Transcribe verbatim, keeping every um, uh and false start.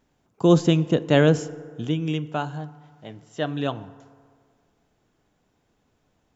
Koh Seng Kiat Terence, Lim Lim Phan and Sam Leong.